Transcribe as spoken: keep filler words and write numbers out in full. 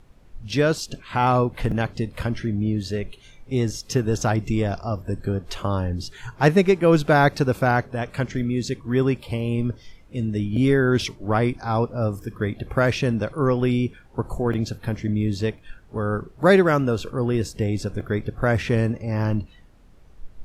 just how connected country music is to this idea of the good times. I think it goes back to the fact that country music really came in the years right out of the Great Depression. The early recordings of country music were right around those earliest days of the Great Depression, and